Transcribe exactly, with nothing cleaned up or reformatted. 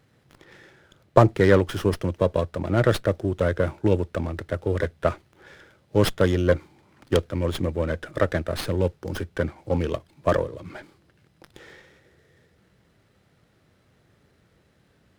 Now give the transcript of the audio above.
Pankki ei aluksi suostunut vapauttamaan R S-takuuta eikä luovuttamaan tätä kohdetta ostajille, jotta me olisimme voineet rakentaa sen loppuun sitten omilla varoillamme.